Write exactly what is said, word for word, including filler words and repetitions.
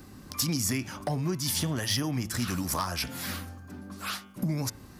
optimiser en modifiant la géométrie de l'ouvrage ou en